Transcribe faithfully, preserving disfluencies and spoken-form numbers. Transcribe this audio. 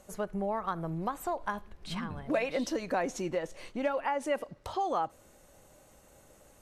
with more on the Muscle Up Challenge. Wait until you guys see this. You know, as if pull-up